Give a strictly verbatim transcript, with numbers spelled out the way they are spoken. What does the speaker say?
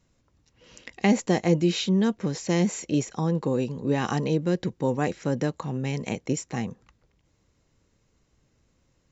as the additional process is ongoing we are unable to provide further comment at this time